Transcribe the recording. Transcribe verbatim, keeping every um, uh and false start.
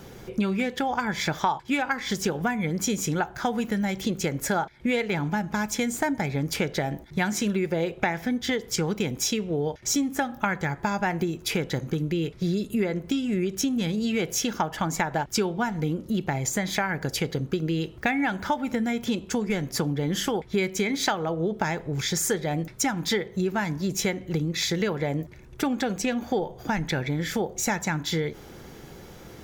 纽约周二十号约二十九万人进行了 COVID 十九 检测，约两万八千三百人确诊，阳性率为 百分之九点七五， 新增 二点八万例确诊病例，已远低于今年一月七号创下的九万零一百三十二个确诊病例。感染 COVID 十九 住院总人数也减少了五百五十四人，降至一万一千零十六人，重症监护患者人数下降至